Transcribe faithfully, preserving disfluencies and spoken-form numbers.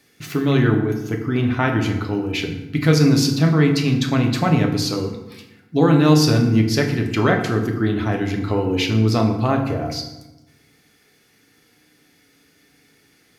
familiar with the Green Hydrogen Coalition, because in the September eighteenth, twenty twenty episode, Laura Nelson, the executive director of the Green Hydrogen Coalition, was on the podcast.